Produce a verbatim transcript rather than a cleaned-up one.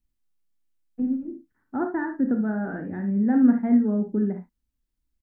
مهم. اه ساعات بتبقى يعني اللمة حلوة وكل حاجة.